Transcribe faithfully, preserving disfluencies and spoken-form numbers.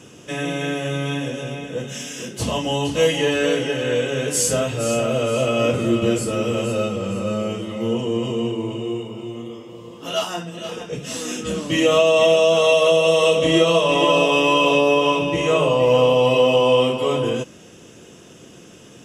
تا موقع سحر بزن بیا بیا